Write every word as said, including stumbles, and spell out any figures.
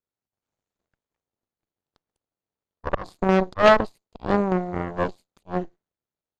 Краснодарские новости.